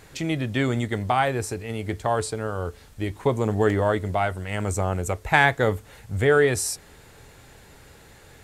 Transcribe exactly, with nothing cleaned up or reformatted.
What you need to do, and you can buy this at any Guitar Center or the equivalent of where you are, you can buy it from Amazon, is a pack of various